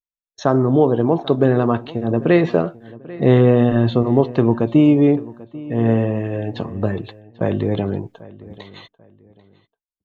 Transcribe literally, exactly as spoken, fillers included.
sanno muovere molto bene la macchina da presa, eh, sono molto evocativi, eh, insomma, belli, belli veramente.